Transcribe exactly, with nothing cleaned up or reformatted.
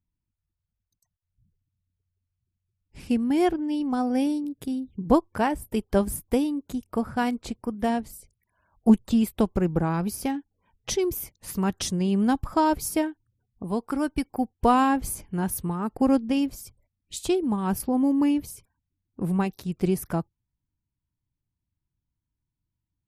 Химерний, маленький, бокастий, товстенький коханчик удавсь, у тісто прибрався, чимсь смачним напхався, в окропі купавсь, на смак уродивсь, ще й маслом умивсь, в макітрі скакав.